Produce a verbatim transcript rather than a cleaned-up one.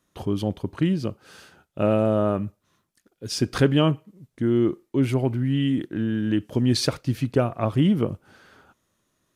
d'autres entreprises. Euh, c'est très bien qu'aujourd'hui, les premiers certificats arrivent.